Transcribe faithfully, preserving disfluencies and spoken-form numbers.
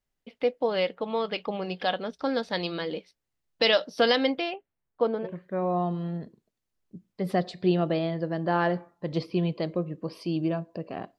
este poder como de comunicarnos con los animales, pero solamente con una... Proprio mh, pensarci prima bene dove andare per gestirmi il tempo il più possibile, perché